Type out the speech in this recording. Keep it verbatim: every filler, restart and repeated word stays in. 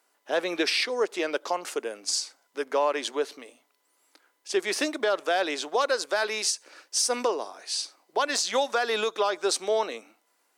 having the surety and the confidence that God is with me. So if you think about valleys, what does valleys symbolize? What does your valley look like this morning?